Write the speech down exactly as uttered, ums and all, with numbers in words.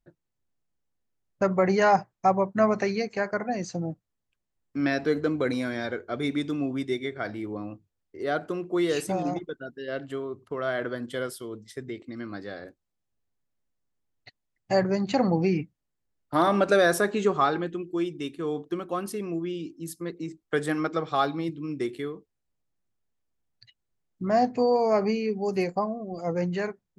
सब बढ़िया। आप अपना बताइए, क्या कर रहे हैं इस समय? मैं तो एकदम बढ़िया हूँ यार। अभी भी तो मूवी देख के खाली हुआ हूँ। यार तुम कोई ऐसी अच्छा। मूवी बताते यार जो थोड़ा एडवेंचरस हो जिसे देखने में मजा आए। Adventure movie? हाँ मतलब ऐसा कि जो हाल में तुम कोई देखे हो, तुम्हें कौन सी मूवी इसमें इस प्रेजेंट मतलब हाल में ही तुम देखे हो। मैं तो अभी वो देखा हूँ, अवेंजर